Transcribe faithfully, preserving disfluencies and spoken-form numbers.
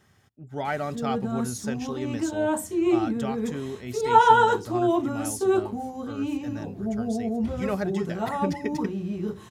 right on top of what is essentially a missile, uh, dock to a station that is one hundred fifty miles above Earth, and then return safely. You know how to do that.